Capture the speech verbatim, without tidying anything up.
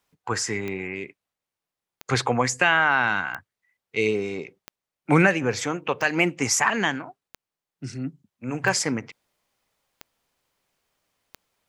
Pues, eh, pues, como esta, eh, una diversión totalmente sana, ¿no? Ujú. Nunca se metió